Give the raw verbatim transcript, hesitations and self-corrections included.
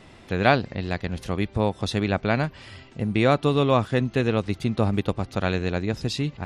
catedral, en la que nuestro obispo José Vilaplana envió a todos los agentes de los distintos ámbitos pastorales de la diócesis